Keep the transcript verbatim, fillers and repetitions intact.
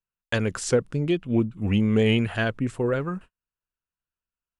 and accepting it would remain happy forever?